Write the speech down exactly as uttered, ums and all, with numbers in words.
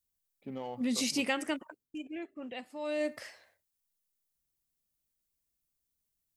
Genau. Wünsche ich dir ganz, ganz viel Glück und Erfolg.